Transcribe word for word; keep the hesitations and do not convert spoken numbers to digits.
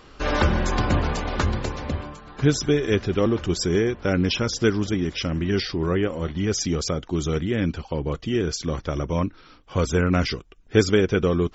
حزب اعتدال و توسعه در نشست روز یکشنبه شورای عالی سیاستگذاری انتخاباتی اصلاح طلبان حاضر نشد. حزب اعتدال و